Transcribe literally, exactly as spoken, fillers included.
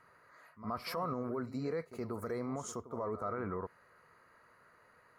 ma ciò non vuol dire che dovremmo sottovalutare le loro